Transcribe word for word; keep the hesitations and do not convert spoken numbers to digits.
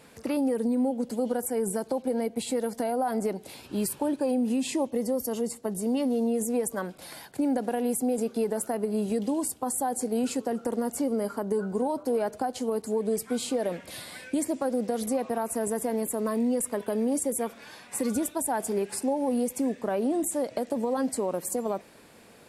Тренеры не могут выбраться из затопленной пещеры в Таиланде. И сколько им еще придется жить в подземелье, неизвестно. К ним добрались медики и доставили еду. Спасатели ищут альтернативные ходы к гроту и откачивают воду из пещеры. Если пойдут дожди, операция затянется на несколько месяцев. Среди спасателей, к слову, есть и украинцы. Это волонтеры. Все волонтеры.